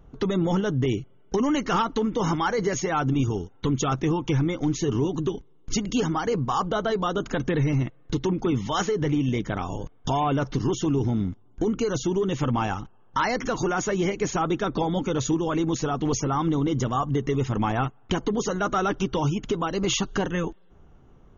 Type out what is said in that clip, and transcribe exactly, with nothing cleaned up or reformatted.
तुम्हें मोहलत दे। उन्होंने कहा, तुम तो हमारे जैसे आदमी हो, तुम चाहते हो कि हमें उनसे रोक दो जिनकी हमारे बाप दादा इबादत करते रहे हैं, तो तुम कोई वाज़ेह दलील लेकर आओ। क़ालत रुसुलुहुम, उनके रसूलों ने फरमाया। आयत का खुलासा यह है कि साबिका कौमों के रसूलों अलैहिस्सलातु वस्सलाम ने उन्हें जवाब देते हुए फरमाया, क्या तुम उस अल्लाह ताला की तौहीद के बारे में शक कर रहे हो